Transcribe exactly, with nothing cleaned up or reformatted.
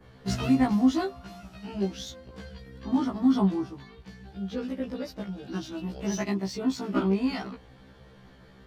Escollida musa? Mus. Mus o mus o muso? Jo em decanto més per mus. Doncs les meves decantacions són per mi...